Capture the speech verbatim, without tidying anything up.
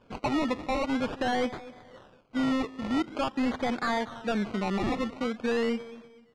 Eine der Fragen gestellt, wie sieht Gott mich denn als, wenn ich in der Nähe